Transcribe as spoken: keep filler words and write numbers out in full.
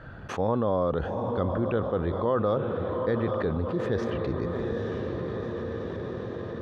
Phone اور computer پر record اور edit کرنے کی فیسلٹی دیتے ہیں۔